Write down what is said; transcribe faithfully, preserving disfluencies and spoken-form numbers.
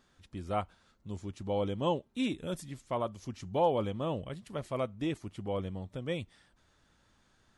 de pisar no futebol alemão. E, antes de falar do futebol alemão, a gente vai falar de futebol alemão também.